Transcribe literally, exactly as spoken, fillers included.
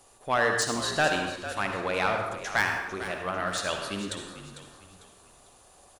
required some study to find a way out of the trap we had run ourselves into.